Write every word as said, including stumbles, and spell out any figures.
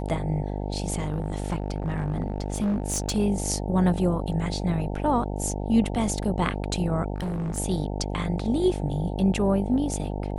then," she said with affected merriment, "since 'tis one of your imaginary plots, you'd best go back to your own seat and leave me enjoy the music."